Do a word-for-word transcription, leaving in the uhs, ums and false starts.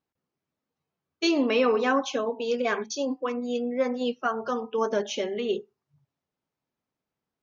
并没有要求比两性婚姻任一方更多的权利。